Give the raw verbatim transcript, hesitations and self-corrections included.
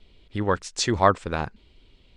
He worked too hard for that.